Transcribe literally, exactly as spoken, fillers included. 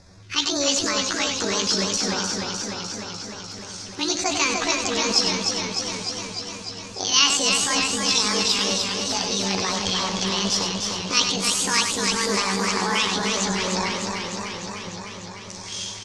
I can use my quick dimension tool. When you click on quick dimension, it asks you to select the geometry that you would like to have dimension. I can select these one by one, or I can use a window.